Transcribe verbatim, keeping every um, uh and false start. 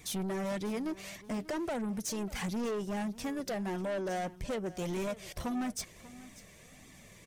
Junayarian, a Gambarumbachin Tari, young Canada Lola, Pebadele, Thomas.